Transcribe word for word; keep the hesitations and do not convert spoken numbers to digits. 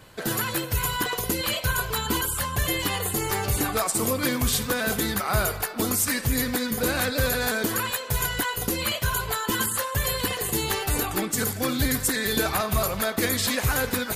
سبع صغري وشبابي معاك ونسيتني من بالك، كنت تقول لي انتي العمر ما كاين شي حد